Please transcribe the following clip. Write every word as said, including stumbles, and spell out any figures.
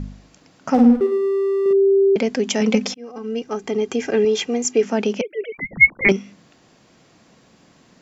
Come to join the queue or make alternative arrangements before they get to the